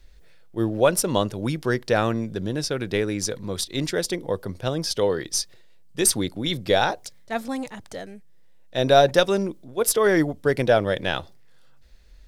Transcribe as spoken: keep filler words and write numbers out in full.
where once a month we break down the Minnesota Daily's most interesting or compelling stories. This week we've got Devlin Epton. And uh, Devlin, what story are you breaking down right now?